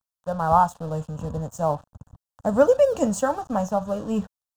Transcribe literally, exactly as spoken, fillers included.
than my last relationship in itself. I've really been concerned with myself lately